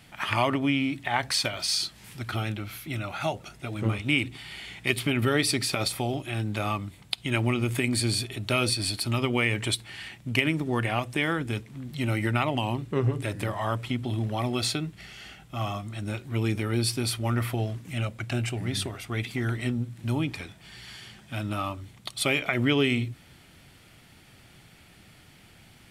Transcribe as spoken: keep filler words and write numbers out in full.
how do we access the kind of, you know, help that we mm. might need? It's been very successful, and um, you know, one of the things is it does is it's another way of just getting the word out there that, you know, you're not alone, mm-hmm. that there are people who want to listen, um, and that really there is this wonderful, you know, potential resource right here in Newington. And um, so I, I really